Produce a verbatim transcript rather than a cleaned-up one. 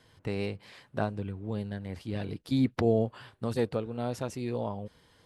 dándole buena energía al equipo. No sé, ¿tú alguna vez has ido a un